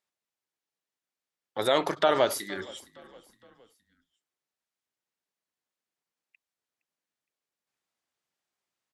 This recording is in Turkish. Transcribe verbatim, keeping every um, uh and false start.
O zaman Kurtlar Vadisi diyoruz.